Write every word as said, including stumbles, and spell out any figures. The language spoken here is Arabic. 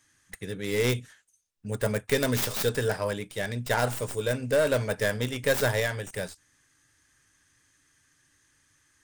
بتبقي ايه، متمكنة من الشخصيات اللي حواليك، يعني انت عارفة فلان ده لما تعملي كذا هيعمل كذا.